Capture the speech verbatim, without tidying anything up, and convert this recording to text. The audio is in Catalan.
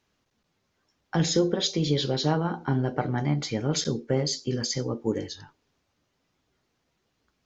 El seu prestigi es basava en la permanència del seu pes i la seua puresa.